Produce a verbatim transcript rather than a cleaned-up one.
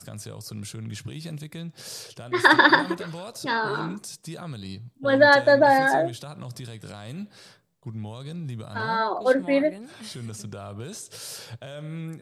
Ganze ja auch zu einem schönen Gespräch entwickeln. Dann ist die Anna mit an Bord ja. und die Amelie. Und, ähm, ich würde sagen, wir starten auch direkt rein. Guten Morgen, liebe Anna. Ah, Guten Morgen. Schön, dass du da bist. Ähm,